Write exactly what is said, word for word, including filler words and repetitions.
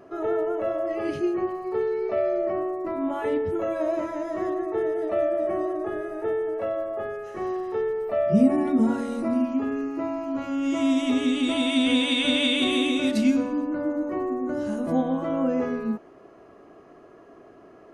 I hear my prayer in my